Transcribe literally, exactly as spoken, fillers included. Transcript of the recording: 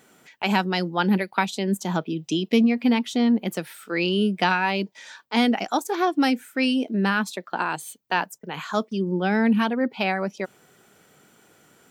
I have my one hundred questions to help you deepen your connection. It's a free guide. And I also have my free masterclass that's going to help you learn how to repair with your